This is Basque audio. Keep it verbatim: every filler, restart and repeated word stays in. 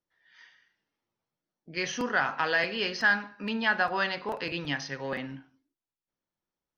Gezurra ala egia izan, mina dagoeneko egina zegoen.